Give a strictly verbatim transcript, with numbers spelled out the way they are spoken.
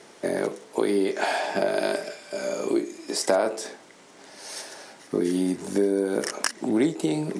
uh, we uh, we start with the greeting